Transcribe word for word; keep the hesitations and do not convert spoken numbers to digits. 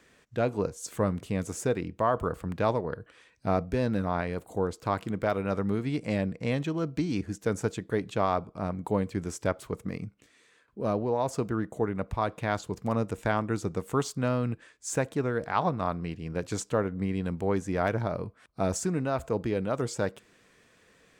Douglas from Kansas City, Barbara from Delaware, uh, Ben and I, of course, talking about another movie, and Angela B., who's done such a great job um, going through the steps with me. Uh, we'll also be recording a podcast with one of the founders of the first known secular Al-Anon meeting that just started meeting in Boise, Idaho. Uh, soon enough, there'll be another sec.